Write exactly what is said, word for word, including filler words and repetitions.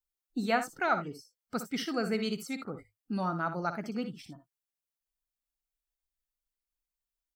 «Я справлюсь», — поспешила заверить свекровь, но она была категорична.